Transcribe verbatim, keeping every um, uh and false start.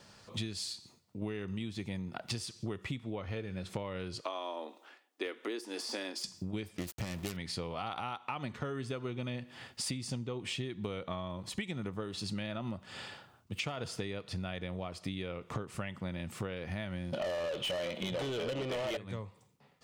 just where music and just where people are heading as far as um, their business sense with this pandemic. So I, I, I'm encouraged that we're going to see some dope shit. But um, speaking of the verses, man, I'm a, I try to stay up tonight and watch the uh, Kurt Franklin and Fred Hammond. Uh, trying, you know, let me know how to go.